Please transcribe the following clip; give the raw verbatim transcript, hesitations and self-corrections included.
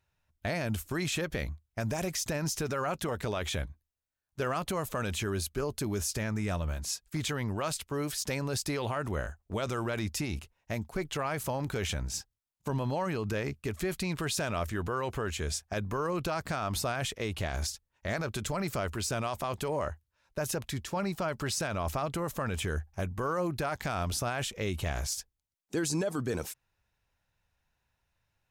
And free shipping, and that extends to their outdoor collection. Their outdoor furniture is built to withstand the elements, featuring rust-proof stainless steel hardware, weather-ready teak, and quick-dry foam cushions. For Memorial Day, get fifteen percent off your Burrow purchase at burrow.com slash ACAST and up to twenty-five percent off outdoor. That's up to twenty-five percent off outdoor furniture at burrow.com slash ACAST. There's never been a...